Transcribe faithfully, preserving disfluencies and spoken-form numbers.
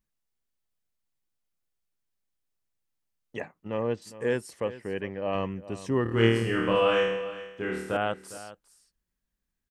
Yeah, no, it's it's frustrating. Um, the sewer grates nearby. There's that.